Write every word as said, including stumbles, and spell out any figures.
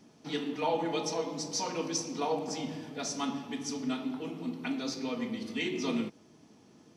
Ihrem Glauben, Überzeugungspseudowissen glauben Sie, dass man mit sogenannten Un- und Andersgläubigen nicht reden, sondern